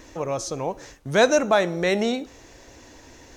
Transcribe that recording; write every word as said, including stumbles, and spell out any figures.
ஒரு வசனம், whether by many